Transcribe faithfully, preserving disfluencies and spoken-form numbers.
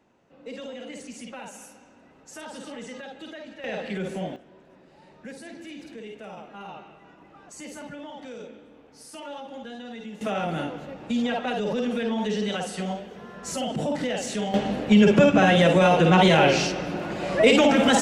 Et de regarder ce qui s'y passe. Ça, ce sont les États totalitaires qui le font. Le seul titre que l'État a, c'est simplement que, sans la rencontre d'un homme et d'une femme, il n'y a pas de renouvellement des générations. Sans procréation, il ne peut pas y avoir de mariage. Et donc le principe